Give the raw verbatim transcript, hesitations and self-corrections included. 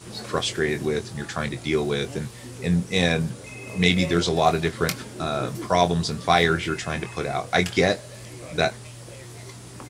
frustrated with and you're trying to deal with, and and and maybe there's a lot of different uh, problems and fires you're trying to put out. I get that